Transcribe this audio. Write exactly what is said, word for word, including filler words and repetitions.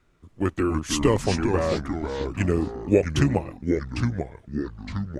with their stuff on your back, you know, walk two miles. Walk two miles. Walk two miles.